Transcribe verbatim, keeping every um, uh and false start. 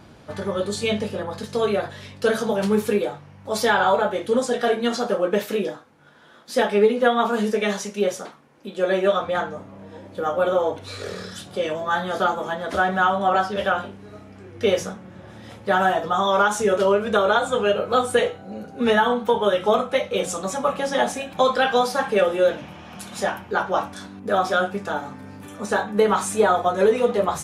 Esto es lo que tú sientes, que le muestres todo y tú eres como que muy fría. O sea, a la hora de tú no ser cariñosa te vuelves fría. O sea, que viene y te da una frase y te quedas así tiesa. Y yo le he ido cambiando. Yo me acuerdo que un año atrás, dos años atrás, me daba un abrazo y me quedaba tiesa. Ya no, ya te me hago abrazo y yo te vuelvo y te abrazo, pero no sé, me da un poco de corte eso. No sé por qué soy así. Otra cosa que odio de mí. O sea, la cuarta. Demasiado despistada. O sea, demasiado. Cuando yo le digo demasiado.